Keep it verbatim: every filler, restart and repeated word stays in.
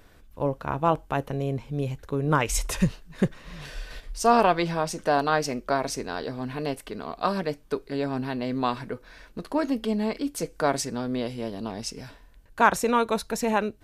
olkaa valppaita niin miehet kuin naiset. Saara vihaa sitä naisen karsinaa, johon hänetkin on ahdettu ja johon hän ei mahdu. Mutta kuitenkin hän itse karsinoi miehiä ja naisia. Karsinoi, koska sehän